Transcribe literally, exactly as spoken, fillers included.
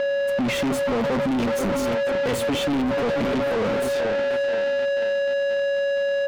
species probably exist, especially in tropical forests.